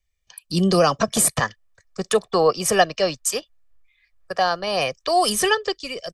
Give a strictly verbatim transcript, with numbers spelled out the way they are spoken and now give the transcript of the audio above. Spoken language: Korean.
인도랑 파키스탄. 그쪽도 이슬람이 껴있지? 그 다음에 또 이슬람들끼리,